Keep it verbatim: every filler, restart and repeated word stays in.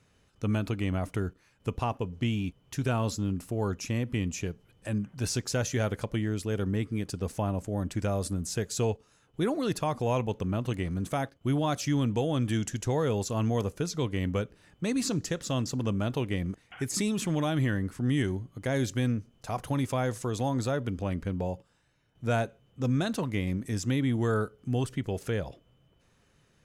the mental game after the Papa B two thousand four championship and the success you had a couple years later making it to the Final Four in two thousand six. So we don't really talk a lot about the mental game. In fact, we watch you and Bowen do tutorials on more of the physical game, but maybe some tips on some of the mental game. It seems from what I'm hearing from you, a guy who's been top twenty-five for as long as I've been playing pinball, that the mental game is maybe where most people fail.